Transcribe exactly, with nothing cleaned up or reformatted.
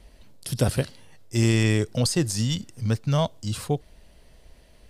Tout à fait. Et on s'est dit, maintenant, il faut